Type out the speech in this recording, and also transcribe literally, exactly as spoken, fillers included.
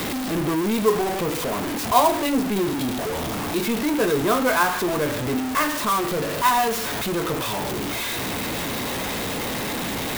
and believable performance. All things being equal, if you think that a younger actor would have been as talented as Peter Capaldi,